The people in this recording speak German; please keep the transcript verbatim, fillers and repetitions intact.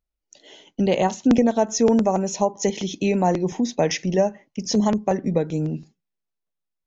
In der ersten Generation waren es hauptsächlich ehemalige Fußballspieler, die zum Handball übergingen.